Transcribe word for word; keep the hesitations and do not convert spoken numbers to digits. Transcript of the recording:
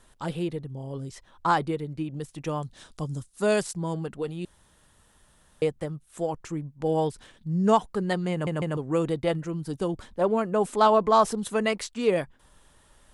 I hated him always. I did indeed, Mister John, from the first moment when he at them forty balls, knocking them in, in, in the rhododendrons as though there weren't no flower blossoms for next year.